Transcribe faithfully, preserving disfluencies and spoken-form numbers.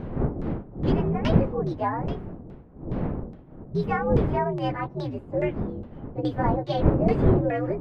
He denied what he does. He's always yelling that I can't desert you, but he's like, okay, for those of you who are listening,